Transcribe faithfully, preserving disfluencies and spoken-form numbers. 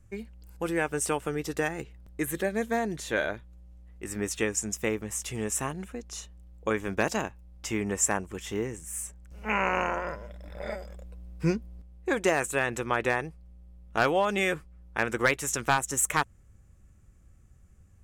What do you have in store for me today? Is it an adventure? Is it Miss Joseph's famous tuna sandwich? Or even better, tuna sandwiches? Hmm? Who dares to enter my den? I warn you, I am the greatest and fastest cat